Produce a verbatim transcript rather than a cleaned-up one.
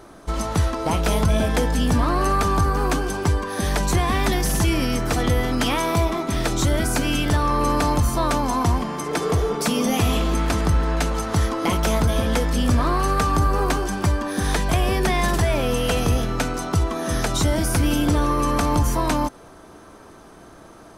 La cannelle, le piment, tu es le sucre, le miel, je suis l'enfant. Tu es la cannelle, le piment, émerveillé, je suis l'enfant.